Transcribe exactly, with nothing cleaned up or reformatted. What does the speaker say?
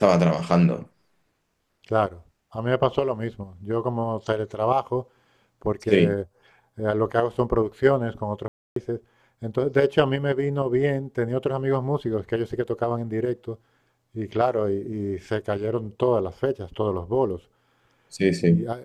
estaba trabajando. Claro, a mí me pasó lo mismo. Yo como teletrabajo, Sí, porque eh, lo que hago son producciones con otros países. Entonces, de hecho, a mí me vino bien. Tenía otros amigos músicos que ellos sí que tocaban en directo. Y claro, y, y se cayeron todas las fechas, todos los bolos. sí, Y sí.